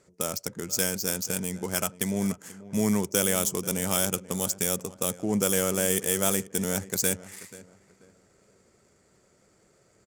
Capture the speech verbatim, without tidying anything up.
tästä kyllä se, se, se niin kuin herätti mun, mun uteliaisuuteni ihan ehdottomasti ja tota, kuuntelijoille ei, ei välittynyt ehkä se